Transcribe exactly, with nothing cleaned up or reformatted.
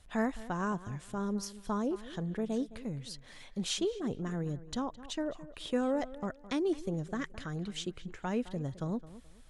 Her father farms five hundred acres, and she might marry a doctor or curate or anything of that kind if she contrived a little.